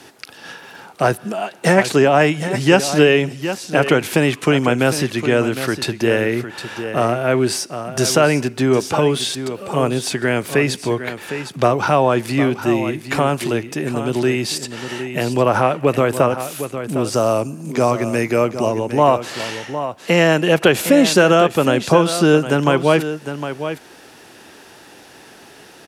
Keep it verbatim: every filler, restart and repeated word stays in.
I, actually, I yesterday, after I'd finished putting my message together for today, uh, I was deciding to do a post on Instagram, Facebook, about how I viewed the conflict in the Middle East and what I, whether I thought it was uh, Gog and Magog, blah, blah, blah. And after I finished that up and I posted it, then my wife...